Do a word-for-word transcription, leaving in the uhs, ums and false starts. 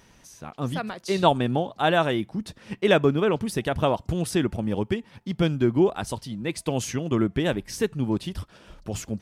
Ça invite ça énormément à la réécoute. Et la bonne nouvelle en plus, c'est qu'après avoir poncé le premier E P, Ip and Go a sorti une extension de l'E P avec sept nouveaux titres pour ce qu'on